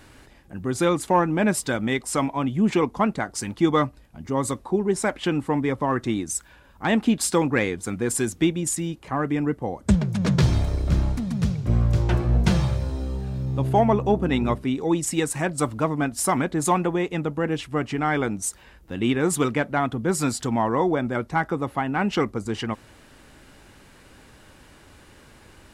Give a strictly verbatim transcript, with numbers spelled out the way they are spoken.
And Brazil's foreign minister makes some unusual contacts in Cuba and draws a cool reception from the authorities. I am Keith Stonegraves, and this is B B C Caribbean Report. The formal opening of the O E C S Heads of Government Summit is underway in the British Virgin Islands. The leaders will get down to business tomorrow when they'll tackle the financial position of